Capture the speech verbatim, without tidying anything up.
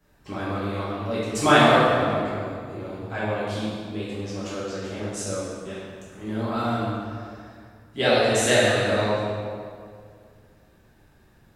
my money on, like, it's my art. I'm like, you know, I want to keep making as much art as I can. So, yeah. you know, um, yeah, like I said, like, I'll,